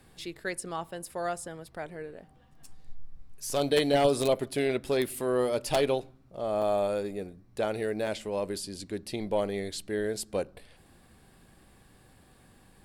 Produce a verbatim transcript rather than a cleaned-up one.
She creates some offense for us, and was proud of her today. Sunday now is an opportunity to play for a title. Uh, you know, down here in Nashville, obviously, is a good team bonding experience, but